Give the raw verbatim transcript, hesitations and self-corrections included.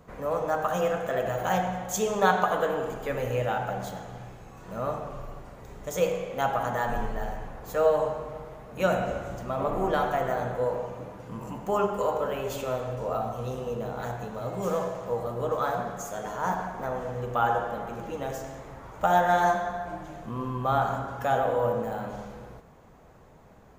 No, napakahirap talaga. Kahit sino napakagaling teacher, mahihirapan siya. No? Kasi napakadami nila. So, yun. Sa mga magulang, kailangan po full cooperation po ang hinihingi ng ating mga guro o kaguruan sa lahat ng lupalop ng Pilipinas para magkaroon ng